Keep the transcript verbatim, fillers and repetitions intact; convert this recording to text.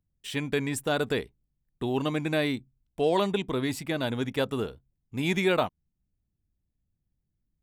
Russian tennis താരത്തെ ടൂർണമെന്റിനായി പോളണ്ടിൽ പ്രവേശിക്കാൻ അനുവദിക്കാത്തത് നീതികേടാണ്.